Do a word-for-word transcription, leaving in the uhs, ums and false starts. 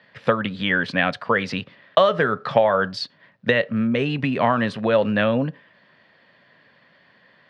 thirty years now. It's crazy. Other cards that maybe aren't as well known.